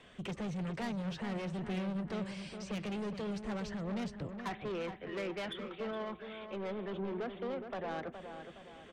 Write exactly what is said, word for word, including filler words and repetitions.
y que estáis en el caño, o sea, desde el primer momento se ha querido y todo está basado en esto. Así es, la idea surgió en el dos mil doce para